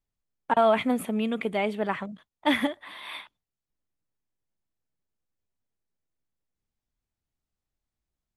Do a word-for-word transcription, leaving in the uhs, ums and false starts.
اه احنا مسمينه كده عيش بلحمة.